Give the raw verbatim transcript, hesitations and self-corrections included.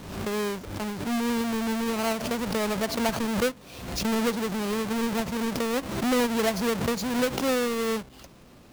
muy agradecido a todas las personas, la gente, si no hubiese tenido comunicación y todo, no hubiera sido posible que